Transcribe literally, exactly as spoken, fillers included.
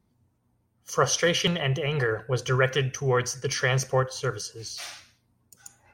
Frustration and anger was directed towards the transport services.